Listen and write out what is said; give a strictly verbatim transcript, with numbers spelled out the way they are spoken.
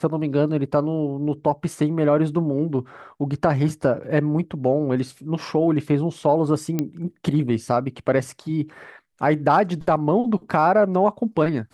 se eu não me engano, ele tá no, no top cem melhores do mundo. O guitarrista é muito bom. Ele, no show, ele fez uns solos assim incríveis, sabe? Que parece que a idade da mão do cara não acompanha.